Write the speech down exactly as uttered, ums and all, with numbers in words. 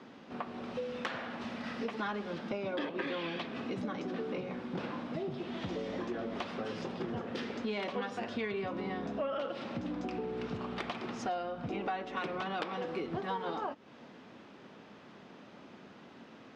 It's not even fair what we're doing. It's not even fair. Thank you. Yeah, it's my security over here. So anybody trying to run up, run up, get done up.